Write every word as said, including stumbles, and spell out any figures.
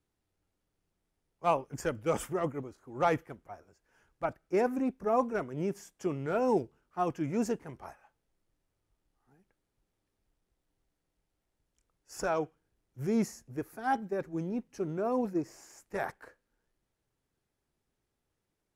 Well, except those programmers who write compilers. But every programmer needs to know how to use a compiler. Right? So this, the fact that we need to know this stack